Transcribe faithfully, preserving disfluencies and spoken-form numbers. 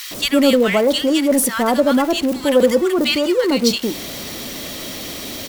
என்னுடைய வழக்கில் எனக்கு சாதகமாக தீர்ப்பு வருவது ஒரு பெரிய மகிழ்ச்சி.